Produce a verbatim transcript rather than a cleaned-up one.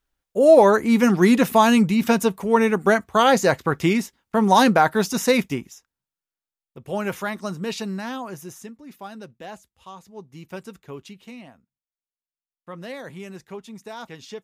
or even redefining defensive coordinator Brent Pry's expertise from linebackers to safeties. The point of Franklin's mission now is to simply find the best possible defensive coach he can. From there, he and his coaching staff can shift